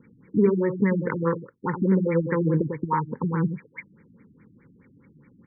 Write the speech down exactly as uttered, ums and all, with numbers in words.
your listeners are like familiar with the word wishwash.